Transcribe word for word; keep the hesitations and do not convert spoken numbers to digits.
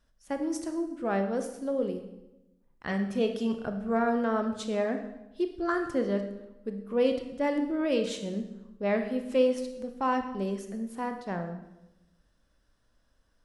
said Mister Hoopdriver slowly, and taking a brown armchair, he planted it with great deliberation where he faced the fireplace and sat down.